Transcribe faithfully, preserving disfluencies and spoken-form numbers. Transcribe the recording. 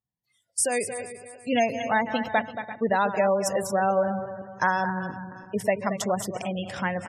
So, you know, when I think back with our girls as well, um, if they come to us with any kind of